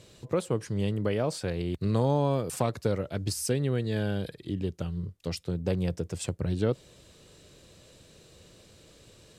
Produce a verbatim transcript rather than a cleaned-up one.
Просто, в общем, я не боялся. И... Но фактор обесценивания или там то, что да нет, это все пройдет,